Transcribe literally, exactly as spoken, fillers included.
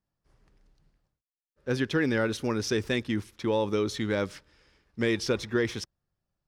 As you're turning there, I just wanted to say thank you to all of those who have made such gracious